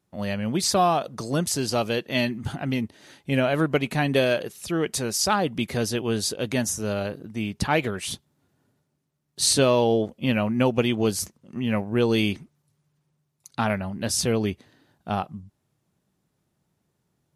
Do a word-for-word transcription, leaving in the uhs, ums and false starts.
I mean, we saw glimpses of it, and I mean, you know, everybody kind of threw it to the side because it was against the the Tigers. So, you know, nobody was, you know, really, I don't know, necessarily uh,